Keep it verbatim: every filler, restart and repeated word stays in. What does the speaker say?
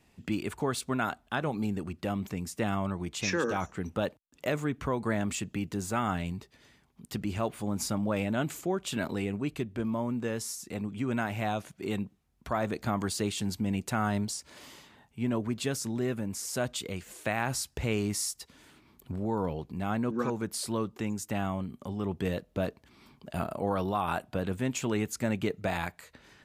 be, of course, we're not, I don't mean that we dumb things down or we change sure. doctrine, but every program should be designed to be helpful in some way. And unfortunately, and we could bemoan this, and you and I have in private conversations many times, you know, we just live in such a fast-paced world. Now, I know right. COVID slowed things down a little bit, but uh, or a lot, but eventually it's going to get back